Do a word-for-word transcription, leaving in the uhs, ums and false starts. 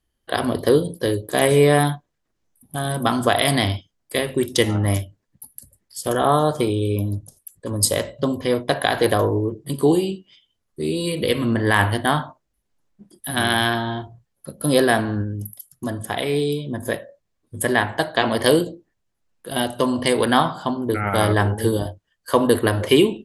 cả mọi thứ, từ cái uh, bản vẽ này, cái quy trình này. Sau đó thì tụi mình sẽ tuân theo tất cả từ đầu đến cuối để mà mình làm hết đó. À, có, có nghĩa là mình phải mình phải mình phải làm tất cả mọi thứ uh, tuân theo của nó, không được uh, làm thừa, không được làm thiếu.